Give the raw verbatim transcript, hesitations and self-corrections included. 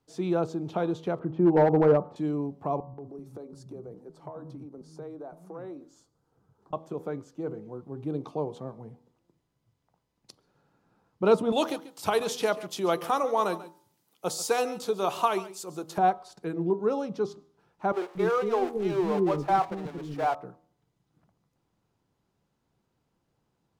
see us in Titus chapter two all the way up to probably Thanksgiving. It's hard to even say that phrase up till Thanksgiving. We're, we're getting close, aren't we? But as we look at Titus chapter two, I kind of want to ascend to the heights of the text and really just have an aerial view of what's happening in this chapter.